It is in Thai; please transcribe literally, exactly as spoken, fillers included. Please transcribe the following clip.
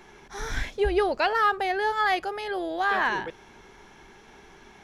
อยู่ๆก็ลามไปเรื่องอะไรก็ไม่รู้อ่ะ